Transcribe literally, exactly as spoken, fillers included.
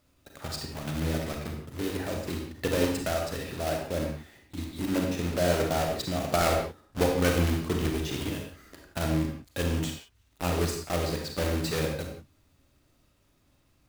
the classic one, and we had like a really healthy debate about it, if you like, when you, you mentioned there about it's not about what revenue could you achieve, um, and I was I was explaining to you